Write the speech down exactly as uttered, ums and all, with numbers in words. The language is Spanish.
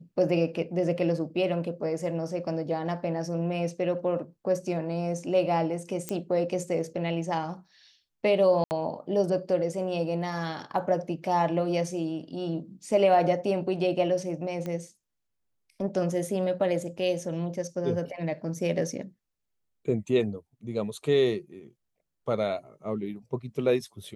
pues de que, desde que lo supieron, que puede ser, no sé, cuando llevan apenas un mes, pero por cuestiones legales que sí puede que esté despenalizado, pero los doctores se nieguen a, a practicarlo y así, y se le vaya tiempo y llegue a los seis meses. Entonces sí me parece que son muchas cosas a tener a consideración. Te entiendo. Digamos que eh, para abrir un poquito la discusión,